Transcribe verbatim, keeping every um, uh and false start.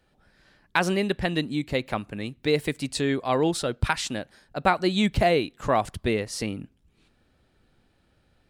As an independent U K company, Beer fifty-two are also passionate about the U K craft beer scene.